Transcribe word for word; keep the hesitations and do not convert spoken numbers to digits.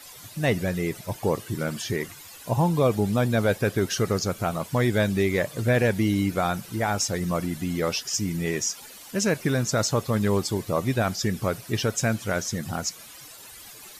negyven év a korkülönbség. A Hangalbum Nagy Nevetetők sorozatának mai vendége Verebélyi Iván, Jászai Mari díjas színész. ezerkilencszázhatvannyolc óta a Vidám Színpad és a Centrál Színház